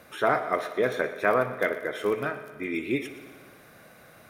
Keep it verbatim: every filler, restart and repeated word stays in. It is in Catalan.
Els que assetjaven Carcassona, dirigits per Pere Armengol.